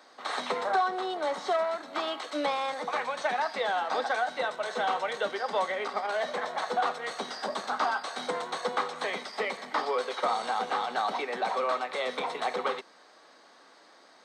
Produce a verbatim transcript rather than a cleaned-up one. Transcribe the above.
Tony no es short dick man. Hombre, muchas gracias, muchas gracias por ese bonito piropo que he dicho. Sí, sí. You were the crown, now, now, now. Tienes la corona que es like a ready.